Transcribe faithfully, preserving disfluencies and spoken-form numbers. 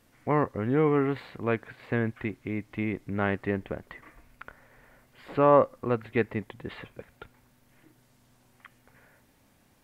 or viewers like seventy, eighty, ninety and twenty. So let's get into this effect.